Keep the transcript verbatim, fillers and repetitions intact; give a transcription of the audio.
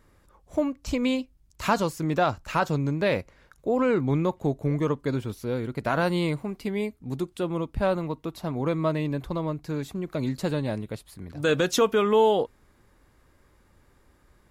홈팀이 다 졌습니다. 다 졌는데 골을 못 넣고 공교롭게도 졌어요. 이렇게 나란히 홈팀이 무득점으로 패하는 것도 참 오랜만에 있는 토너먼트 십육 강 일 차전이 아닐까 싶습니다. 네, 매치업별로